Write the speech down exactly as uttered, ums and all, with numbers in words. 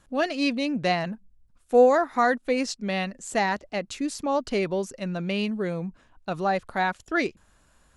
One evening, then, four hard-faced men sat at two small tables in the main room of Lifecraft three.